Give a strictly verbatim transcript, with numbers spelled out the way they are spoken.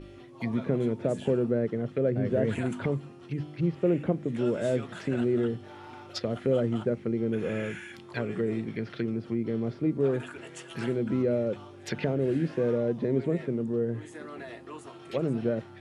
he's becoming a top quarterback, and I feel like he's actually com he's he's feeling comfortable as team leader. So I feel like he's definitely gonna uh, have a great week against Cleveland this week. And my sleeper is gonna be uh, to counter what you said, uh, Jameis Winston, number one in the draft.